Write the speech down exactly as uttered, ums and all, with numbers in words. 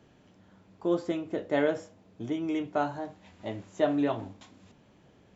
Koh Seng Kiat Terence Lim Peng Han and Sam Leong